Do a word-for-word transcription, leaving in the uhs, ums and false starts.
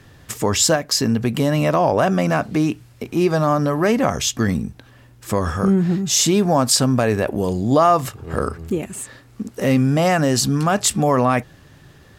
for sex in the beginning at all. That may not be even on the radar screen for her. Mm-hmm. She wants somebody that will love her. Yes. A man is much more like